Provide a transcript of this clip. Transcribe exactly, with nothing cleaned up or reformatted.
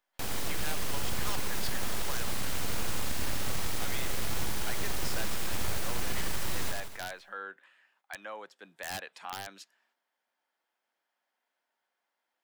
you have the most confidence in the plan. I mean, I get the sentiment. I know that, that guy's hurt. I know it's been bad at times.